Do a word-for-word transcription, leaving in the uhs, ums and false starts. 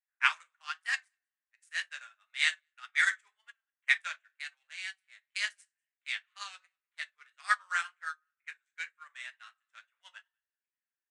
out of context and said that a, a man who's not married to a woman can't touch her, can't hold hands, can't kiss, can't hug, can't put his arm around her because it's good for a man not to touch a woman.